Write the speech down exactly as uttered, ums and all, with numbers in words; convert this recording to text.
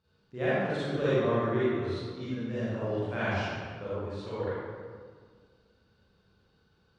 The actress who played Marguerite was even then old-fashioned, though historic.